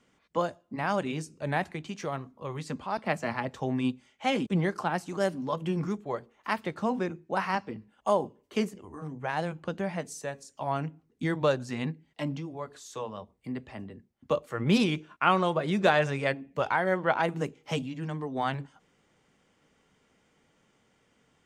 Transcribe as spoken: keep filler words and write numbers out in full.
But nowadays, a ninth grade teacher on a recent podcast I had told me, hey, in your class, you guys love doing group work. After COVID, what happened? Oh, kids would rather put their headsets on, earbuds in, and do work solo, independent. But for me, I don't know about you guys again, but I remember I'd be like, hey, you do number one.